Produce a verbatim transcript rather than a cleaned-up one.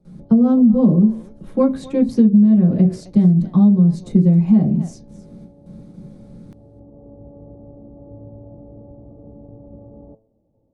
Along both, forked strips of meadow extend almost to their heads.